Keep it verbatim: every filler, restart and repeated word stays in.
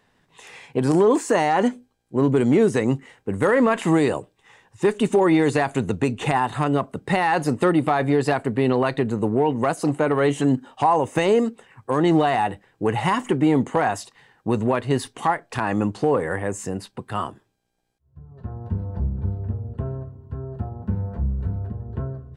It is a little sad, a little bit amusing, but very much real. fifty-four years after the big cat hung up the pads and thirty-five years after being elected to the World Wrestling Federation Hall of Fame, Ernie Ladd would have to be impressed with what his part-time employer has since become.